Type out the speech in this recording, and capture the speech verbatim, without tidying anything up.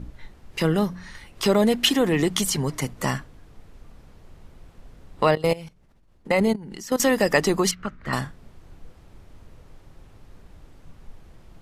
별로 결혼의 필요를 느끼지 못했다. 원래 나는 소설가가 되고 싶었다.